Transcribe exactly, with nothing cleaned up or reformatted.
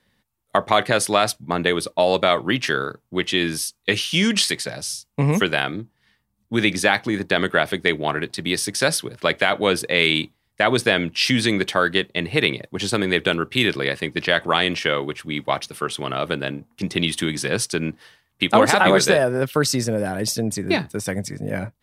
Our podcast last Monday was all about Reacher, which is a huge success mm-hmm. for them with exactly the demographic they wanted it to be a success with. Like that was a that was them choosing the target and hitting it, which is something they've done repeatedly. I think the Jack Ryan show, which we watched the first one of and then continues to exist, and people I are was, happy I with it. I watched the, the first season of that. I just didn't see the, yeah. the second season. Yeah.